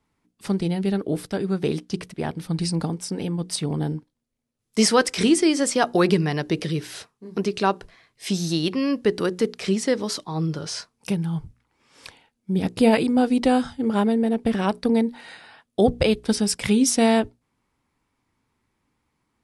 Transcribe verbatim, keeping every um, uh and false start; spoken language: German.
von denen wir dann oft da überwältigt werden von diesen ganzen Emotionen. Das Wort Krise ist ein sehr allgemeiner Begriff. Und ich glaube, für jeden bedeutet Krise was anderes. Genau. Ich merke ja immer wieder im Rahmen meiner Beratungen, ob etwas als Krise